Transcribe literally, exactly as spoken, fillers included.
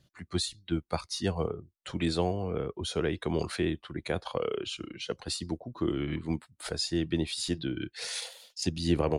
plus possible de partir euh, tous les ans euh, au soleil comme on le fait tous les quatre. Euh, je- j'apprécie beaucoup que vous me fassiez bénéficier de ces billets vraiment